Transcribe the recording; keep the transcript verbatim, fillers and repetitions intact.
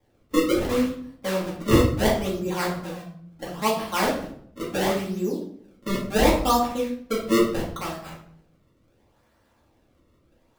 Typically, there was a group that name behind them. They're called HARP, representing you, with four boxes with movement cards.